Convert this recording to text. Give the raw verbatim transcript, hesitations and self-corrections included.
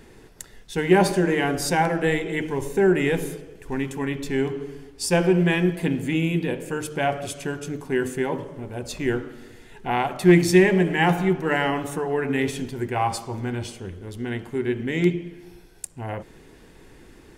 So yesterday, on Saturday, April thirtieth, twenty twenty-two, seven men convened at First Baptist Church in Clearfield, well, that's here, uh, to examine Matthew Brown for ordination to the gospel ministry. Those men included me, uh,